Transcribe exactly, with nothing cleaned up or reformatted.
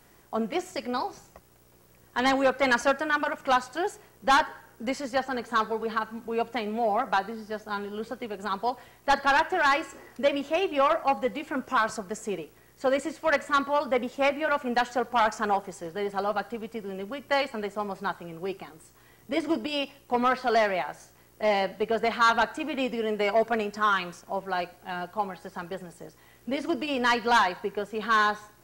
on these signals, and then we obtain a certain number of clusters. That this is just an example. We have we obtain more, but this is just an illustrative example that characterize the behavior of the different parts of the city. So this is, for example, the behavior of industrial parks and offices. There is a lot of activity during the weekdays, and there's almost nothing in weekends. This would be commercial areas uh, because they have activity during the opening times of like uh, commerces and businesses. This would be nightlife because it has